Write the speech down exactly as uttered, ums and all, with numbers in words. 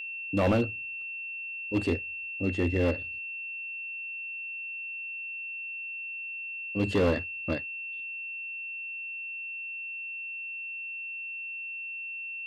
Normal? Ok. Ok, ok, ouais. Ok, ouais. Ouais.